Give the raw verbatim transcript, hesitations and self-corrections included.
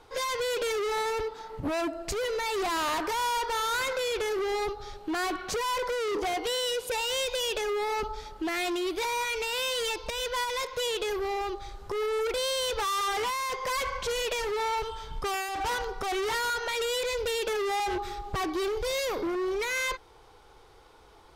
விடுவோம், ஒற்றுமையாக வாழ்ந்திடுவோம், மற்றவர்க்கு உதவி செய்திடுவோம், மனித நேயத்தை வளர்த்திடுவோம், கூடி வாழ கற்றிடுவோம், கோபம் கொள்ளாமல் இருந்திடுவோம், பகிர்ந்து உண்ண